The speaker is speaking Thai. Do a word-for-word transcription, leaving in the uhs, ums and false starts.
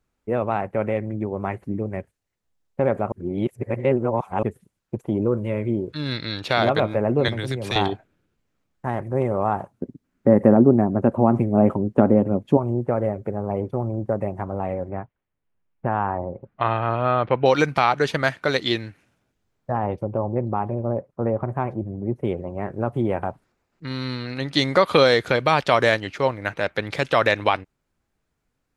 ที่แบบว่าจอร์แดนมีอยู่ประมาณกี่รุ่นนะถ้าแบบหลักสีสิบเอ็ดเราหาสิบสี่รุ่นใช่ไหมพี่อืมอืมใช่เป็นแล้วแบบแต่ละรุ่หนึ่งนมันถึงสิบสี่ก็มีแบบว่าใช่มันก็มีแบบว่าแต่แต่ละรุ่นน่ะมันสะท้อนถึงอะไรของจอร์แดนแบบช่วงนี้จอร์แดนเป็นอะไรช่วงนี้จอร์แดนทำอะไรแบบเนี้ยใช่อ่าเพอโบ๊ทเล่นบาสด้วยใช่ไหมก็เลยอินใช่ส่วนตัวผมเล่นบาสด้วยก็เลยก็เลยค่อนข้างอินพิเศษอะไรเงี้ยแล้วพี่อะครับอืมจริงๆก็เคยเคยบ้าจอร์แดนอยู่ช่วงหนึ่งนะแต่เป็นแค่จอร์แดนวัน